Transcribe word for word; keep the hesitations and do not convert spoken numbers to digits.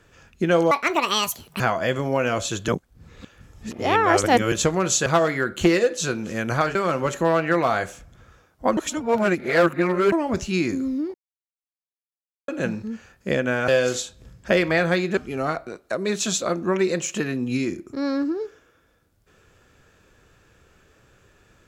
You know what? I'm going to ask how everyone else is doing. Yeah, I said, someone said, how are your kids and, and how are you doing? What's going on in your life? Well, what's going on with you? Mm-hmm. And, mm-hmm. and uh, says, hey, man, how you doing? You know, I, I mean, it's just, I'm really interested in you. Mm-hmm.